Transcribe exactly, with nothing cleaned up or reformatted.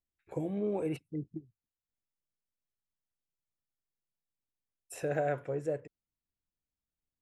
Como eles têm que... Pois é,